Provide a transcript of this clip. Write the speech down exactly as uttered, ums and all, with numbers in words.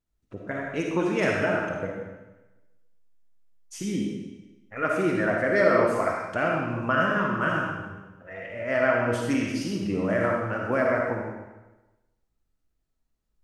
Ok? E così è andata, perché sì, alla fine la carriera l'ho fatta, ma, ma eh, era uno stillicidio, era una guerra con